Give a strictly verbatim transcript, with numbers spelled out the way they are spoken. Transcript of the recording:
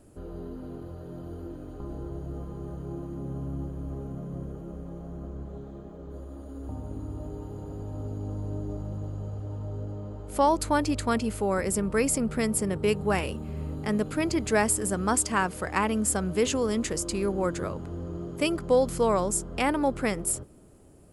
Fall twenty twenty-four is embracing prints in a big way, and the printed dress is a must-have for adding some visual interest to your wardrobe. Think bold florals, animal prints,